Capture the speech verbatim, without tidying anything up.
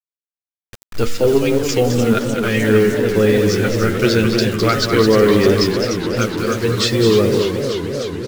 The following format Iron players have represented Glasgow Warriors at provincial level.